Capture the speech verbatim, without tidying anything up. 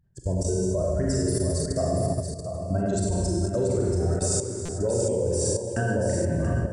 Sponsored by Principal Sponsor Fund, major sponsors Ellsworth Tourists, Rolls-Royce and Lockheed Martin.